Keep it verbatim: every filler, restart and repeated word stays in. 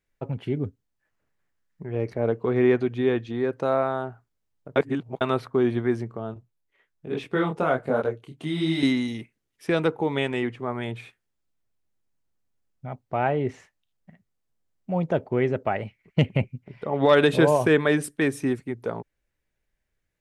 Tá contigo? É, cara, a correria do dia a dia tá tá complicando as coisas de vez em quando. Deixa eu te perguntar, cara, o que, que você anda comendo aí ultimamente? Rapaz, muita coisa, pai. Então, bora, deixa eu Ó, ser mais específico, então.